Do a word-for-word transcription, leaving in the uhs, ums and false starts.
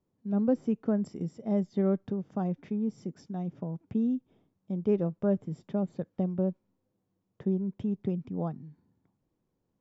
Number sequence is S zero two five three six nine four P and date of birth is twelve September twenty twenty one.